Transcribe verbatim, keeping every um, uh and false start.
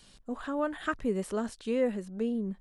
Oh, how unhappy this last year has been!